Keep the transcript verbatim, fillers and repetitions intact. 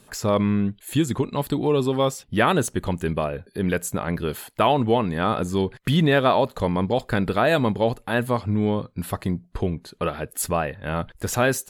haben vier Sekunden auf der Uhr oder sowas. Giannis bekommt den Ball im letzten Angriff. Down one, ja, also binärer Outcome. Man braucht keinen Dreier, man braucht einfach nur einen fucking Punkt oder halt zwei, ja. Das heißt,